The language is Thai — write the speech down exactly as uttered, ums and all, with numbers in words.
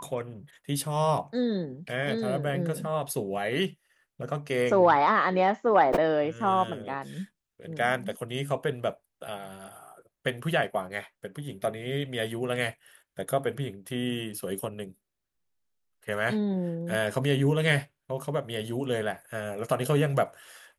คนที่ชอบอืมอ่าอืมทาร่าแบงก์อืมก็ชอบสวยแล้วก็เก่งสวยอ่ะอันเนี้ยสวยเลยเชอบเหมือนออกันเหมืออืมนกันแต่คนนี้เขาเป็นแบบอ่าเป็นผู้ใหญ่กว่าไงเป็นผู้หญิงตอนนี้มีอายุแล้วไงแต่ก็เป็นผู้หญิงที่สวยคนหนึ่ง โอเคไหมอือ่ามเขามีอายุแล้วไงเขาเขาแบบมีอายุเลยแหละอ่าแล้วตอนนี้เขายังแบบ